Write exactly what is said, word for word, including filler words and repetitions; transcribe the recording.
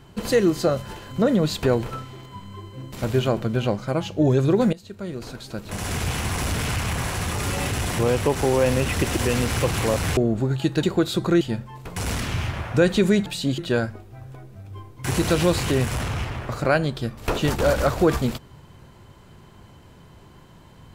Целился, но не успел. Побежал, побежал, хорошо. О, я в другом месте появился, кстати. Твоя топовая нычка тебя не спасла. О, вы какие-то такие хоть сукрыхи. Дайте выйти, психи. Какие-то жесткие охранники, охотники.